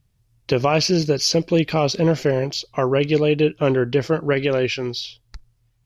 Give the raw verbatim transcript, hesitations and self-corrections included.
Devices that simply cause interference are regulated under different regulations.